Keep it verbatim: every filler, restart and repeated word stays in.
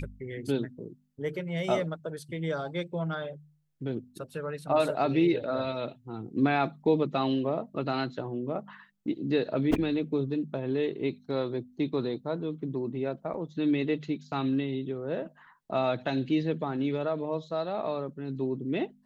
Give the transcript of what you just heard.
सकती है इसमें। लेकिन यही है मतलब इसके लिए आगे कौन आए, सबसे बड़ी समस्या। और अभी आ, हाँ मैं आपको बताऊंगा बताना चाहूंगा अभी मैंने कुछ दिन पहले एक व्यक्ति को देखा जो कि दूधिया था। उसने मेरे ठीक सामने ही जो है टंकी से पानी भरा बहुत सारा और अपने दूध में